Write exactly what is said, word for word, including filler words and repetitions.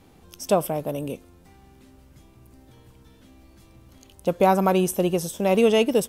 Stir fry करेंगे। जब प्याज हमारी इस तरीके से सुनहरी हो जाएगी तो